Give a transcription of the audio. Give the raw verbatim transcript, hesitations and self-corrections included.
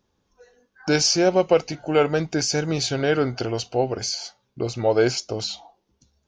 Deseaba particularmente ser misionero entre los pobres, los modestos.